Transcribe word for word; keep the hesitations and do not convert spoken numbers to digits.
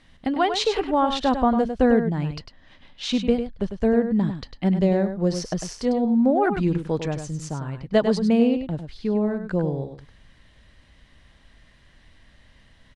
And when she had washed up on the third night, she bit the third nut, and there was a still more beautiful dress inside that was made of pure gold.